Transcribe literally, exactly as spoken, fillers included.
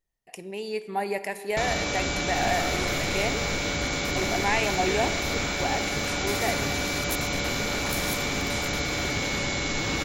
كمية مَيّة كافية، تانك بقى للمكان، ويبقى معايا مَيّة وأكل وتقديم.